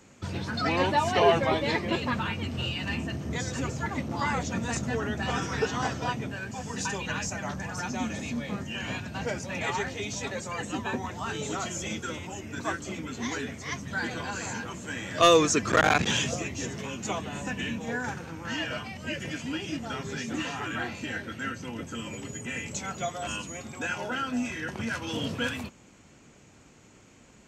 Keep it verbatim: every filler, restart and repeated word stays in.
World star, my nigga. And I said, yeah, there's a freaking crash on this corner. But we're still going to send our buses out anyway. Because education is our number one theme. But you need to hope that their team is winning. Oh, it was a crash. Yeah, you can just leave without saying goodbye. They don't care because they're so in tune with the game. Um, now, around here, we have a little betting.